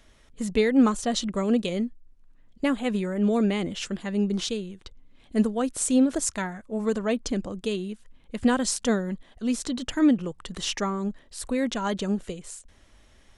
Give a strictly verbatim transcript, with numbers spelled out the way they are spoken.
His beard and mustache had grown again, now heavier and more mannish from having been shaved, and the white seam of a scar over the right temple gave, if not a stern, at least a determined look to the strong, square-jawed young face.